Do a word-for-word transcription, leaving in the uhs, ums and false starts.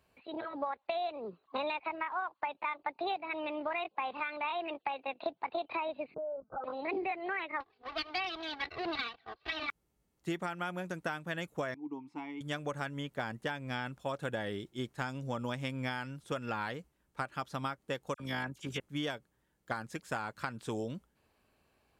ซิโนโบเต้นนั่นแหละคันมาออกไปต่างประเทศหันมันบ่ได้ไปทางใดมันไปแต่ที่ประเทศไทยซื่อๆของเงินเดือนน้อยครับยังได้นี่มันขึ้นหลายครับไปที่ผ่านมาเมืองต่างๆภายในแขวงอุดมไซยังบ่ทันมีการจ้างงานพอเท่าใดอีกทั้งหัวหน่วยแรงงานส่วนหลายผัดรับสมัครแต่คนงานที่เฮ็ดเวียกการศึกษาขั้นสูง